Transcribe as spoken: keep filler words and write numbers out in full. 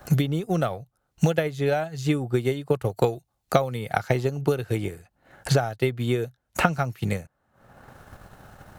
बिनि उनाव मोदाइजोआ जिउ गैयै गथ'खौ गावनि आखाइजों बोर होयो जाहाथे बियो थांखांफिनो।